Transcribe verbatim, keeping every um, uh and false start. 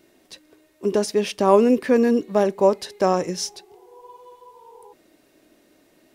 und dass wir staunen können, weil Gott da ist.